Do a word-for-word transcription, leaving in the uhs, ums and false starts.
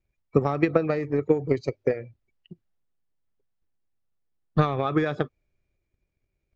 तो वहां भी अपन भाई तेरे को भेज सकते हैं। हाँ वहां भी जा सकते।